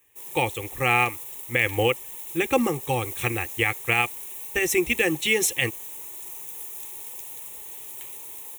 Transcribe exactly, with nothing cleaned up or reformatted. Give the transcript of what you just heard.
ก่อสงครามแม่มดและก็มังกรขนาดยักษ์ครับแต่สิ่งที่ Dungeons and